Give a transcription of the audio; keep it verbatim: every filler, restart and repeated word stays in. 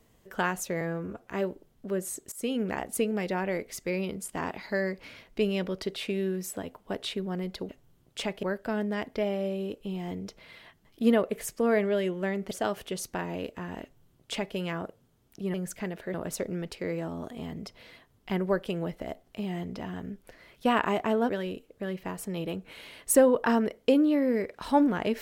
classroom, I was seeing that, seeing my daughter experience that, her being able to choose like what she wanted to check work on that day and, you know, explore and really learn herself just by uh, checking out, you know, things kind of her, you know, a certain material and and working with it. And um, yeah, I, I love it. Really, really fascinating. So um, in your home life,